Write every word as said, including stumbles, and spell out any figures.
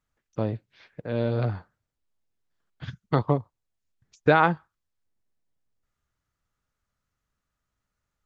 طيب. آه. ساعة.